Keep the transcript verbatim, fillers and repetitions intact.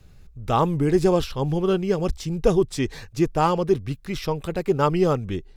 দাম বেড়ে যাওয়ার সম্ভাবনা নিয়ে আমার চিন্তা হচ্ছে যে তা আমাদের বিক্রির সংখ্যাটাকে নামিয়ে আনবে।